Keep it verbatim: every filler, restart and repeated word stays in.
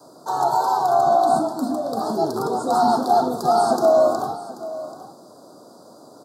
É isso aí, gente. Vocês estão